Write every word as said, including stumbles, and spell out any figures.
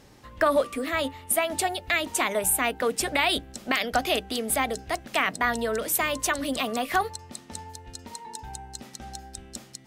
Cơ hội thứ hai dành cho những ai trả lời sai câu trước đây. Bạn có thể tìm ra được tất cả bao nhiêu lỗi sai trong hình ảnh này không?